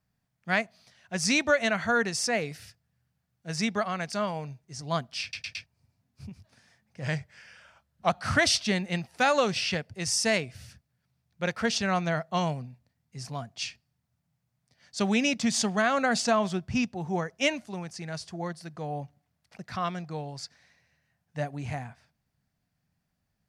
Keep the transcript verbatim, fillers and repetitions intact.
right? A zebra in a herd is safe. A zebra on its own is lunch, okay? A Christian in fellowship is safe, but a Christian on their own is lunch. So we need to surround ourselves with people who are influencing us towards the goal, the common goals that we have.